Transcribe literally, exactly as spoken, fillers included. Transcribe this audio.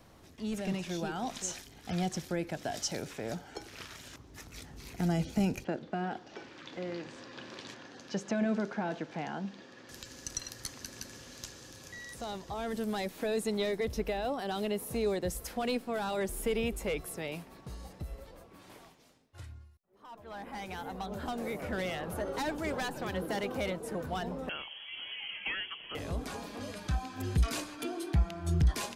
even throughout, and you have to break up that tofu. And I think that that is, just don't overcrowd your pan. So I'm armed with my frozen yogurt to go, and I'm gonna see where this twenty-four hour city takes me. Popular hangout among hungry Koreans, and every restaurant is dedicated to one thing.